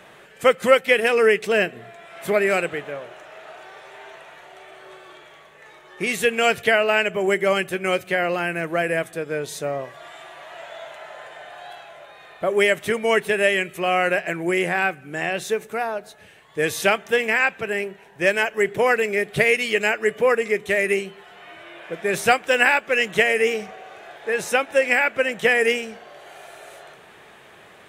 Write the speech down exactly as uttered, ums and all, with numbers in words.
for crooked Hillary Clinton. That's what he ought to be doing. He's in North Carolina, but we're going to North Carolina right after this, so. But we have two more today in Florida, and we have massive crowds. There's something happening. They're not reporting it. Katie, you're not reporting it, Katie. But there's something happening, Katie. There's something happening, Katie.